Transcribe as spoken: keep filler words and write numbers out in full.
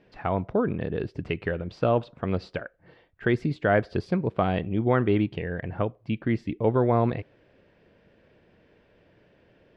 how important it is to take care of themselves from the start. Tracy strives to simplify newborn baby care and help decrease the overwhelm